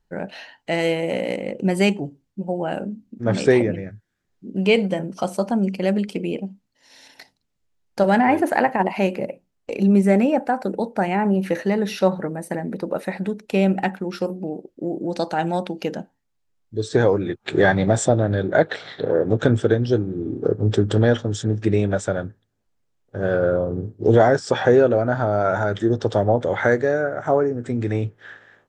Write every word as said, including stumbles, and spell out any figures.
آه، مزاجه، هو نفسيا يعني. يعني. جدا، خاصة الكلاب الكبيرة. طب أنا عايزة طيب. أسألك على حاجة. الميزانية بتاعت القطة يعني في خلال الشهر مثلا بتبقى في حدود كام، أكل وشرب و- و- وتطعيمات وكده؟ بصي هقول لك، يعني مثلا الاكل آه، ممكن في رينج ال- من ثلاثمية ل خمسمية جنيه مثلا. آه، والرعاية الصحية لو أنا ه- هديله تطعيمات أو حاجة حوالي ميتين جنيه.